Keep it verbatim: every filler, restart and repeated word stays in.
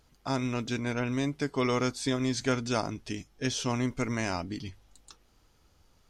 Hanno generalmente colorazioni sgargianti e sono impermeabili.